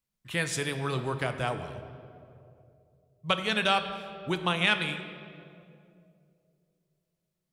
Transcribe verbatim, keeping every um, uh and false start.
Kansas City didn't really work out that well. But he ended up with Miami